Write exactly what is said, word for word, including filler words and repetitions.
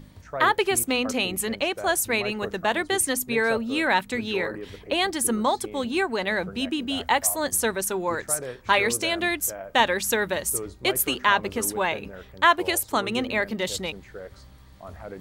Abacus maintains an A plus rating with the Better Business Bureau year after year and is a multiple year winner of B B B Excellent Service Awards. Higher standards, better service. It's the Abacus way. Abacus Plumbing and Air Conditioning.